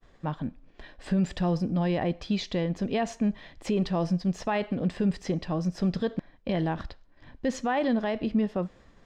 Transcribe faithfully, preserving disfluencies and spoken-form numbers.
machen. fünftausend neue I T-Stellen zum ersten, zehntausend zum zweiten und fünfzehntausend zum dritten. Er lacht. Bisweilen reibe ich mir ver